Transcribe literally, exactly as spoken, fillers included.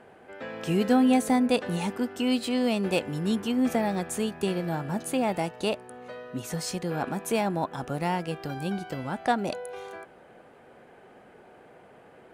牛丼屋さんでにひゃくきゅうじゅうえんでミニ牛皿がついているのは松屋だけ。味噌汁は松屋も油揚げとネギとわかめ。